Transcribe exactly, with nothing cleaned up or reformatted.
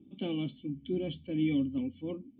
Tota l'estructura exterior del forn